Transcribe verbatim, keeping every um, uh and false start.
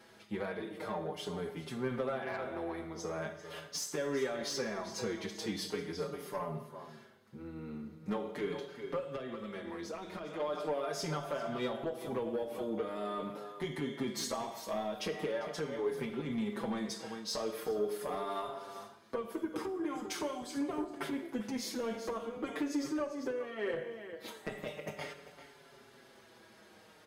You've had it, you can't watch the movie. Do you remember that? How annoying was that? Stereo sound too, just two speakers at the front. Mm, not good, but they were the memories. Okay guys, well that's enough out of me. I've waffled or waffled. Um, good, good, good stuff. Uh, check it out, tell me what you think, leave me your comments, so forth. Uh, but for the poor little trolls, don't click the dislike button because it's not there.